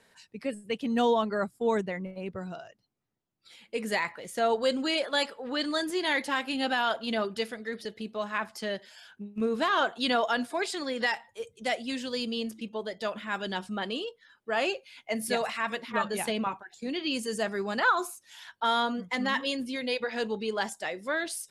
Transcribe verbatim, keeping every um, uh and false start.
because they can no longer afford their neighborhood. Exactly. So when we like when Lindsay and I are talking about, you know, different groups of people have to move out, you know, unfortunately that that usually means people that don't have enough money, right? And so yes. haven't had well, the yeah. same opportunities as everyone else. Um, mm-hmm. And that means your neighborhood will be less diverse.